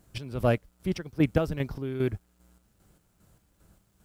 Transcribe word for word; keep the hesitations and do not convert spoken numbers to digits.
of like feature complete doesn't include